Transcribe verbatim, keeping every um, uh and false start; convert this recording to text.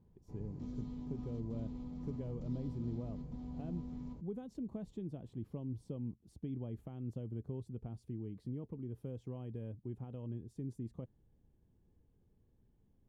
It's, uh, could, could go uh, could go amazingly well. Um, we've had some questions actually from some Speedway fans over the course of the past few weeks, and you're probably the first rider we've had on since these questions.